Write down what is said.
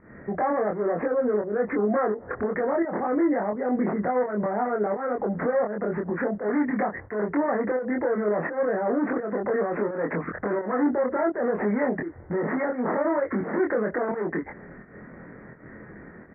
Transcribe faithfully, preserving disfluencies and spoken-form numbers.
la violaciones de los derechos humanos, porque varias familias habían visitado la embajada en La Habana con pruebas de persecución política, torturas y todo tipo de violaciones, abusos y atropellos a sus derechos. Pero lo más importante es lo siguiente, decía el informe y cito claramente: